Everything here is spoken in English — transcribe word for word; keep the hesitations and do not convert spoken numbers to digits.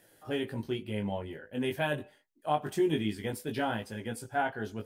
played a complete game all year. And they've had opportunities against the Giants and against the Packers with